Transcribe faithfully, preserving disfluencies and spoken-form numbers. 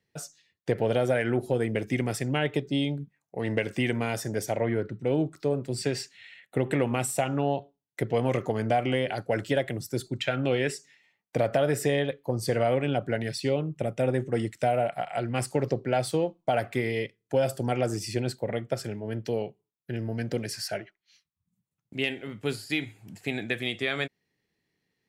te podrás dar el lujo de invertir más en marketing o invertir más en desarrollo de tu producto. Entonces, creo que lo más sano que podemos recomendarle a cualquiera que nos esté escuchando es tratar de ser conservador en la planeación, tratar de proyectar a, a, al más corto plazo para que puedas tomar las decisiones correctas en el momento, en el momento necesario. Bien, pues sí, definitivamente